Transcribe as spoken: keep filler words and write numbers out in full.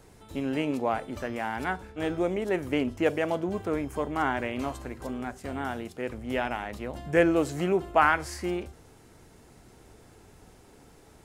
in lingua italiana. Nel duemilaventi abbiamo dovuto informare i nostri connazionali per via radio dello svilupparsi